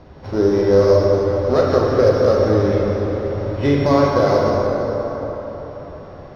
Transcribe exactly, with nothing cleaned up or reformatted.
the uh, retrofit of the G five thousand